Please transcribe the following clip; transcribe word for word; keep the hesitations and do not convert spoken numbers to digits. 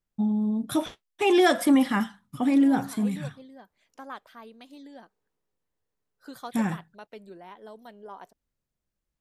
อ๋อเขาให้เลือกใช่ไหมคะเขาให้ให้เลือกเลือกใช่ไหมคะค่ะให้เลือกให้เลือกตลาดไทยไม่ให้เลือกคือเขาจะค่ะจัดมาเป็นอยู่แล้วแล้วมันเราอาจจะ